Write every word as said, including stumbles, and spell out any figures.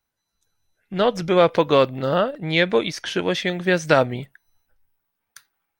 "Noc była pogodna, niebo iskrzyło się gwiazdami."